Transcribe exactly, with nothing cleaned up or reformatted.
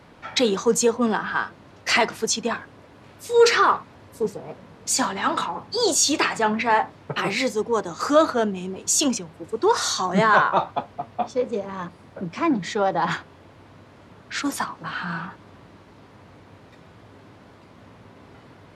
这以后结婚了哈，开个夫妻店，夫唱妇随，小两口一起打江山，把日子过得和和美美、幸幸福福，多好呀！学姐啊，你看你说的，说早了哈。